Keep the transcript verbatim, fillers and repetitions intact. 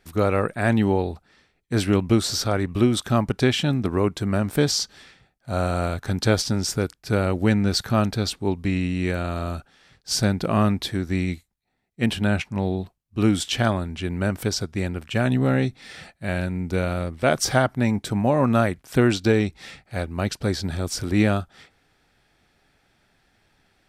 We've got our annual Israel Blues Society Blues competition, The Road to Memphis. Uh, contestants that uh, win this contest will be uh, sent on to the International Blues Challenge in Memphis at the end of January, and uh, that's happening tomorrow night, Thursday, at Mike's Place in Herzliya.